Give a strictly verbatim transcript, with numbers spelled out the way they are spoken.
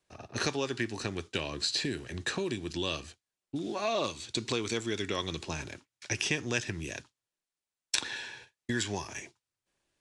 Uh, a couple other people come with dogs too, and Cody would love, love to play with every other dog on the planet. I can't let him yet. Here's why.